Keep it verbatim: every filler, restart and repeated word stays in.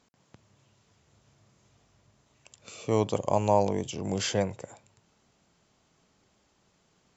федор аналович жмышенко